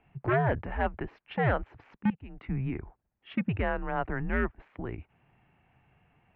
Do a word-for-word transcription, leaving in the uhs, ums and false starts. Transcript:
Glad to have this chance of speaking to you, she began rather nervously.